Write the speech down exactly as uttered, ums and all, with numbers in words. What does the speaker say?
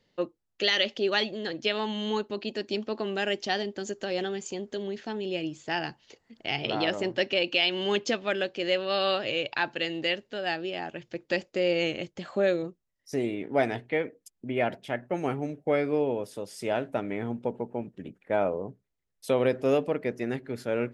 O- claro, es que igual no, llevo muy poquito tiempo con VRChat, entonces todavía no me siento muy familiarizada. Eh, yo Claro. siento que, que hay mucho por lo que debo eh, aprender todavía respecto a este, este juego. Sí, bueno, es que VRChat como es un juego social también es un poco complicado, sobre todo porque tienes que usar el